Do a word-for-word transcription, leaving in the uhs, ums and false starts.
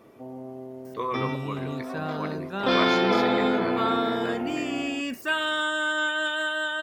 Todos los pueblos que componen este valle se encuentran